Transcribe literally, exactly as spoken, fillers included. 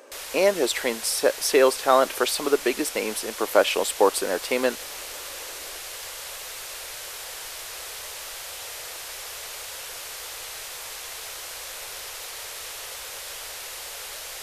and has trained sales talent for some of the biggest names in professional sports entertainment.